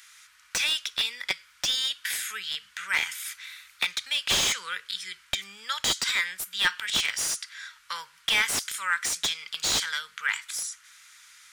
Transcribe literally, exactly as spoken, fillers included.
Take in a deep, free breath and make sure you do not tense the upper chest or gasp for oxygen in shallow breaths.